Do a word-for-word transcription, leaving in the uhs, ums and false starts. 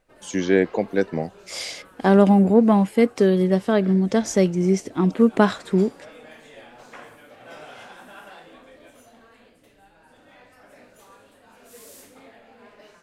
Sujet complètement. Alors en gros, bah, en fait, heu, les affaires réglementaires, ça existe un peu partout.